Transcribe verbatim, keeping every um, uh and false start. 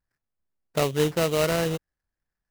Talvez agora a gente